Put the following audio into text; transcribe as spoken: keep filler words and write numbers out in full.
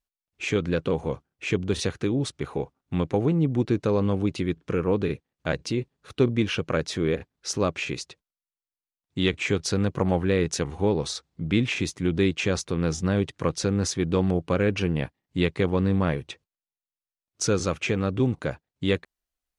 Що для того, щоб досягти успіху, ми повинні бути талановиті від природи, а ті, хто більше працює, слабшість. Якщо це не промовляється вголос, більшість людей часто не знають про це несвідоме упередження, яке вони мають. Це завчена думка, як